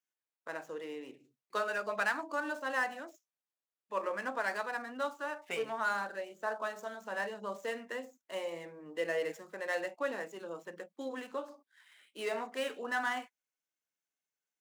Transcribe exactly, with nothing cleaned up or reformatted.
para sobrevivir. Cuando lo comparamos con los salarios, por lo menos para acá, para Mendoza, sí. fuimos a revisar cuáles son los salarios docentes eh, de la Dirección General de Escuelas, es decir, los docentes públicos, y vemos que una maestra